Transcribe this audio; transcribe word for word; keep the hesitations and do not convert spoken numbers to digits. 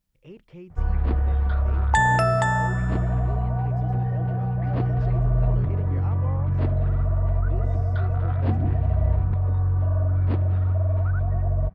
eight K T V that contains